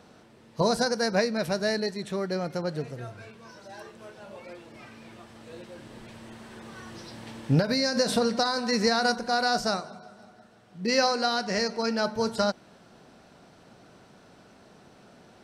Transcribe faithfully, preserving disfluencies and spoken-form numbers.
हो सकता है भाई मैं फज़ाइल ची छोड़ दे, तवज्जो करो। नबियां दे सुल्तान दी ज़ियारत करा सा, बे औलाद है कोई ना पूछा।